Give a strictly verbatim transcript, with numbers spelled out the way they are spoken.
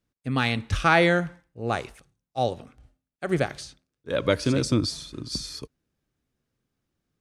in my entire life. All of them. Every vax. Yeah, vaccination is, is